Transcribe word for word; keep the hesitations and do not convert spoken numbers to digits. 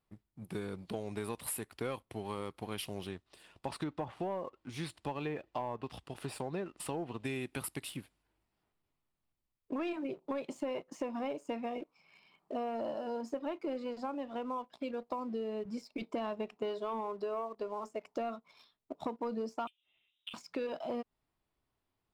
de- dans des autres secteurs pour, euh, pour échanger. Parce que parfois, juste parler à d'autres professionnels, ça ouvre des perspectives. Oui, oui, oui, c'est c'est vrai, c'est vrai. Heu, c'est vrai que j'ai jamais vraiment pris le temps de discuter avec des gens en dehors de mon secteur à propos de ça parce que, heu